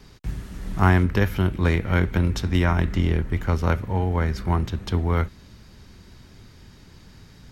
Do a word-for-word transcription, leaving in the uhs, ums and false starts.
I am definitely open to the idea because I've always wanted to work